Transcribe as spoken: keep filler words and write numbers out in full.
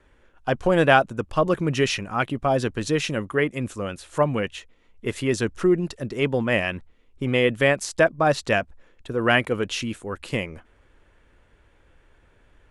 I pointed out that the public magician occupies a position of great influence from which, if he is a prudent and able man, he may advance step by step to the rank of a chief or king.